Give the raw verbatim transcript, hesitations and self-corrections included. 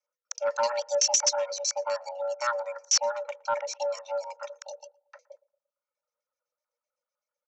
La Pioneer insiste sulla necessità di limitare l'azione per porre fine al regime partiti.